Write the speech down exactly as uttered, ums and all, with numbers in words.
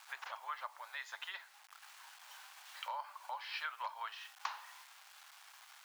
Vê esse arroz japonês aqui. Ó, ó o cheiro do arroz.